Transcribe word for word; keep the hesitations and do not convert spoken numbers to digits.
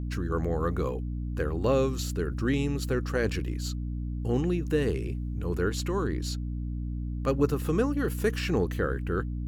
century or more ago, their loves, their dreams, their tragedies. Only they know their stories. But with a familiar fictional character,